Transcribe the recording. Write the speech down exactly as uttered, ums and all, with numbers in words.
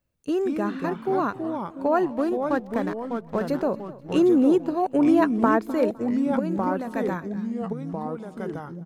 ᱤᱧ ᱜᱟᱦᱟᱨ ᱠᱚᱣᱟᱜ ᱠᱚᱞ ᱵᱟᱹᱧ ᱠᱷᱚᱡ ᱠᱟᱱᱟ ᱚᱡᱮ ᱫᱚ ᱤᱧ ᱱᱤᱛ ᱦᱚᱸ ᱩᱱᱤᱭᱟᱜ ᱯᱟᱨᱥᱮᱞ ᱵᱟᱹᱧ ᱠᱩᱞ ᱟᱠᱟᱫᱟ ᱾